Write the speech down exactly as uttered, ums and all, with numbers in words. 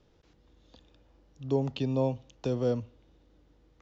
дом кино тв